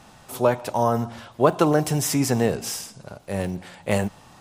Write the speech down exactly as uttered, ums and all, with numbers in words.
reflect on what the Lenten season is uh, and and